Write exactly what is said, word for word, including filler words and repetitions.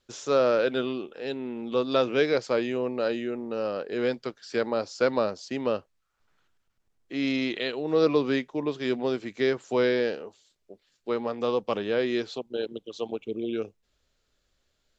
Es, ah, en el, en los- Las Vegas hay un, hay un ah, evento que se llama SEMA, SEMA, y eh, uno de los vehículos que yo modifiqué fue, fue mandado para allá y eso me, me causó mucho orgullo.